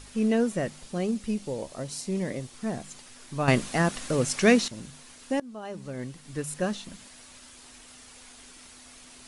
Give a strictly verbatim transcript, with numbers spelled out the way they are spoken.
He knows that plain people are sooner impressed by an apt illustration than by learned discussion.